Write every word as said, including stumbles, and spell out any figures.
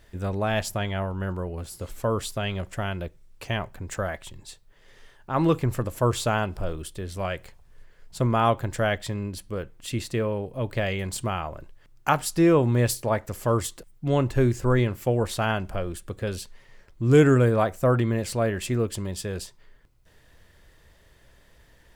The last thing I remember was the first thing of trying to count contractions. I'm looking for the first signpost is like some mild contractions, but she's still okay and smiling. I've still missed like the first one, two, three, and four signposts because literally like thirty minutes later, she looks at me and says,